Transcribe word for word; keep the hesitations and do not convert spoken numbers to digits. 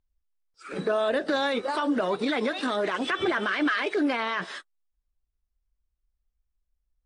Trời đất ơi, phong độ chỉ là nhất thời, đẳng cấp mới là mãi mãi cơ ngà.